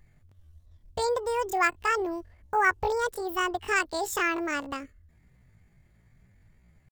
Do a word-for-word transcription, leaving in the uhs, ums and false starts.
ਪਿੰਡ ਦੇ ਜਵਾਕਾਂ ਨੂੰ ਉਹ ਆਪਣੀਆਂ ਚੀਜ਼ਾਂ ਦਿਖਾ ਕੇ ਸ਼ਾਨ ਮਾਰਦਾ।